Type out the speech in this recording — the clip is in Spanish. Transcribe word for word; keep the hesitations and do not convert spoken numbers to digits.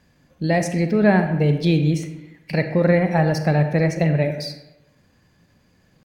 La escritura del yidis recurre a los caracteres hebreos.